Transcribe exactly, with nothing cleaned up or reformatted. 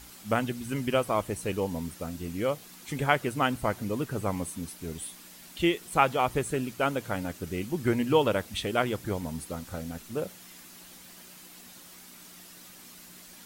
bence bizim biraz A F S'li olmamızdan geliyor. Çünkü herkesin aynı farkındalığı kazanmasını istiyoruz. Ki sadece A F S'lilikten de kaynaklı değil. Bu gönüllü olarak bir şeyler yapıyor olmamızdan kaynaklı.